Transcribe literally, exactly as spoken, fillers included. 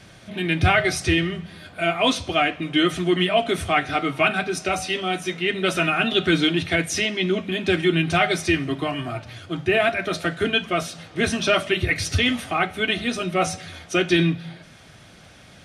in den Tagesthemen äh, ausbreiten dürfen, wo ich mich auch gefragt habe, wann hat es das jemals gegeben, dass eine andere Persönlichkeit zehn Minuten Interview in den Tagesthemen bekommen hat. Und der hat etwas verkündet, was wissenschaftlich extrem fragwürdig ist und was seit den